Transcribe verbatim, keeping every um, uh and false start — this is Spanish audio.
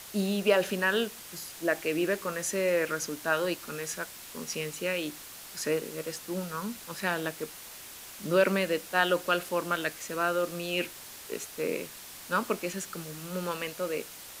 Y al final, pues, la que vive con ese resultado y con esa conciencia y, pues, eres tú, ¿no? O sea, la que duerme de tal o cual forma, la que se va a dormir, este, ¿no? Porque ese es como un momento de